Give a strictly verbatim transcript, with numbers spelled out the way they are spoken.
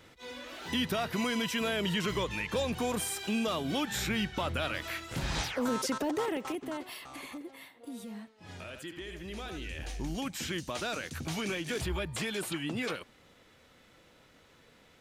Итак, мы начинаем ежегодный конкурс на лучший подарок. Лучший подарок — это я. А теперь внимание! Лучший подарок вы найдете в отделе сувениров